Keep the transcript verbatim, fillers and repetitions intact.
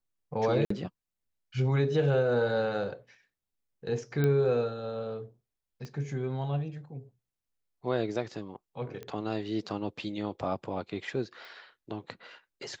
Tu voulais Ouais, dire? je voulais dire, euh, est-ce que, euh, est-ce que tu veux mon avis du coup? Ouais, exactement. Ok. Ton avis, ton opinion par rapport à quelque chose. Donc, est-ce